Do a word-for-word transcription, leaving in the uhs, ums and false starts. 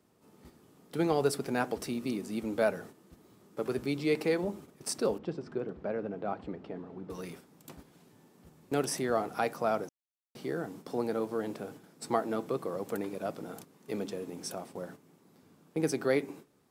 Doing all this with an Apple T V is even better. But with a V G A cable, it's still just as good or better than a document camera, we believe. Notice here on iCloud, it's here, I'm pulling it over into Smart Notebook or opening it up in an image editing software. I think it's a great